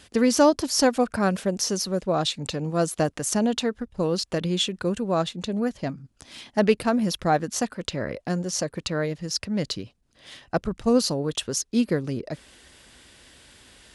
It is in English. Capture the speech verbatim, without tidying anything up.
The result of several conferences with Washington was that the senator proposed that he should go to Washington with him and become his private secretary and the secretary of his committee, a proposal which was eagerly